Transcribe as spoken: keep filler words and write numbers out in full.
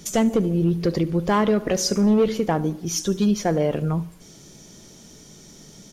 assistente di diritto tributario presso l'Università degli Studi di Salerno.